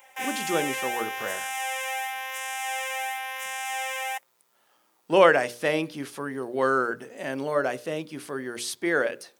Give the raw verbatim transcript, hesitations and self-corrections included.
Would you join me for a word of prayer? Lord, I thank you for your word, and Lord, I thank you for your Spirit